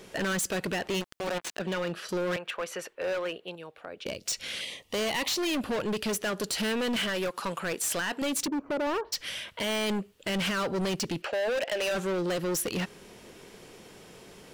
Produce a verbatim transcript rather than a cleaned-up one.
and I spoke about the importance of knowing flooring choices early in your project. They're actually important because they'll determine how your concrete slab needs to be put out and, and how it will need to be poured and the overall levels that you have